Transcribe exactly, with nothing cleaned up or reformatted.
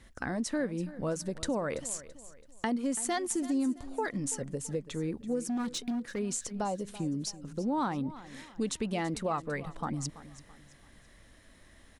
Clarence Hervey was victorious, and his sense of the importance of this victory was much increased by the fumes of the wine, which began to operate upon his